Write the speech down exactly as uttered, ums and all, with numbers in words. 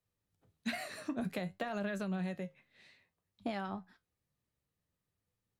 Okei, okay, täällä resonoi heti. Joo.